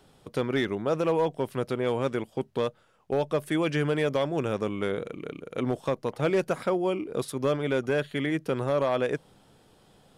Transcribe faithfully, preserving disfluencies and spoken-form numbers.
تمرير. ماذا لو أوقف نتنياهو هذه الخطة ووقف في وجه من يدعمون هذا المخطط؟ هل يتحول الصدام إلى داخلي تنهار على إثر